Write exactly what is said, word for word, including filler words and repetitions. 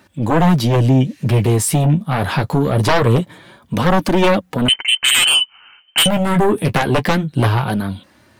ᱜᱚᱲᱟ ᱡᱤᱭᱟᱹᱞᱤ, ᱜᱮᱰᱮ, ᱥᱤᱢ ᱟᱨ ᱦᱟᱹᱠᱩ ᱟᱨᱡᱟᱣ ᱨᱮ ᱵᱷᱟᱨᱚᱛ ᱨᱮᱭᱟᱜ ᱯᱚᱱᱚᱛ ᱛᱟᱢᱤᱞᱱᱟᱲᱩ ᱮᱴᱟᱜ ᱞᱮᱠᱟᱱ ᱞᱟᱦᱟ ᱟᱱᱟᱜ᱾